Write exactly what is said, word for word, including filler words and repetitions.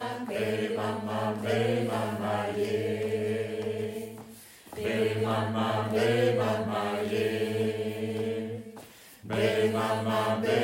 Baby mama, baby mama, yeah. Baby mama, baby mama, yeah. Baby mama, baby